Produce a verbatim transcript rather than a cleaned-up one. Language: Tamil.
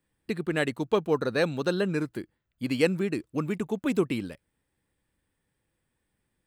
வீட்டுக்கு பின்னாடி குப்பை போடுறத முதல்ல நிறுத்து. இது என் வீடு, உன் வீட்டு குப்பைத் தொட்டி இல்ல.